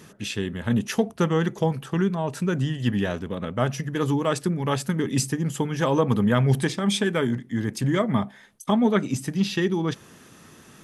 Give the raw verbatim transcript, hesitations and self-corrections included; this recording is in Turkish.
bir şey mi? Hani çok da böyle kontrolün altında değil gibi geldi bana. Ben çünkü biraz uğraştım uğraştım böyle istediğim sonucu alamadım. Yani muhteşem şeyler ür- üretiliyor ama tam olarak istediğin şeye de